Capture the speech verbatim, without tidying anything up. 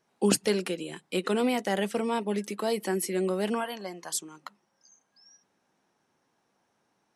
Ustelkeria, ekonomia eta erreforma politikoa izan ziren gobernuaren lehentasunak.